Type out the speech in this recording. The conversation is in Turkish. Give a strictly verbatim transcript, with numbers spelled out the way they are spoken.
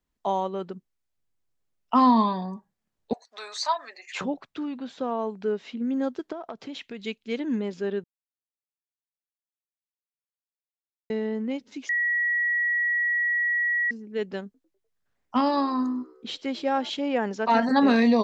Ağladım. A! O duygusal mıydı çok? Çok duygusaldı. Filmin adı da Ateş Böceklerin Mezarı. Eee, Netflix izledim. A! İşte ya şey yani zaten Bazen ama e, öyle